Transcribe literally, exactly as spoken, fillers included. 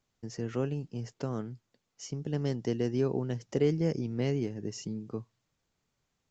Rolling Stone simplemente le dio una estrella y media de cinco.